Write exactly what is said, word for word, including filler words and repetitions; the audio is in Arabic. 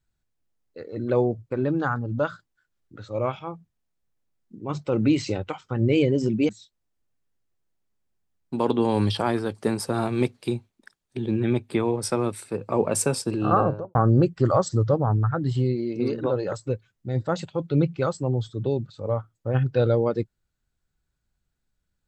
لو اتكلمنا عن البخت، بصراحة ماستر بيس، يعني تحفة فنية نزل بيها. برضه مش عايزك تنسى ميكي، لأن ميكي هو سبب في أو أساس اه ال طبعا ميكي الاصل طبعا، ما حدش ي- يقدر بالظبط. ي- اصل ما ينفعش تحط ميكي اصلا وسط دول بصراحة. فانت لو